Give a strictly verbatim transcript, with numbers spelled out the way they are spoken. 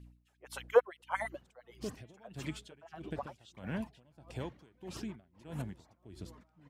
대법원 재직 시절에 취급했던 사건을 변호사 개업 후에 또 수임한 이런 혐의도 받고 있었습니다.